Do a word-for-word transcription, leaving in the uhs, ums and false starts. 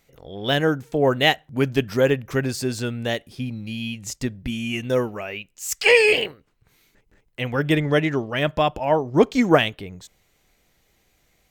Leonard Fournette with the dreaded criticism that he needs to be in the right scheme. And we're getting ready to ramp up our rookie rankings.